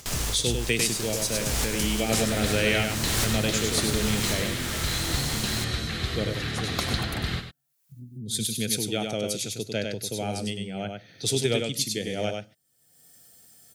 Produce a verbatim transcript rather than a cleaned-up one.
Jsou ty situace, které vás zamrazejí a ten mladý člověk si uvědomí, musím s tím něco udělat, ale často to je to, co vás změní, ale to jsou ty velký příběhy, ale